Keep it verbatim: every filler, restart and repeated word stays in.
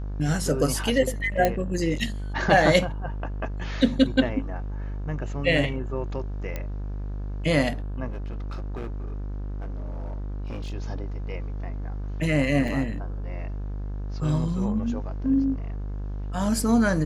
あそこ好普通にきですね、外走って、国人。はい。みたいな、なんかそんなえ映像を撮って、え、えなんかちょっとかっこよく、あのー編集されててみたいなえ、ええ、のがあっええ。たので、それもすごい面白かったですね。ああ、そうなんです。